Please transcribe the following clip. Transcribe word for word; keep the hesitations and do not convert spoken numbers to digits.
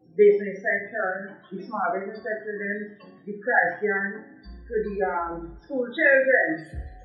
business section, the small business section, the craft yarn, to the um, school children.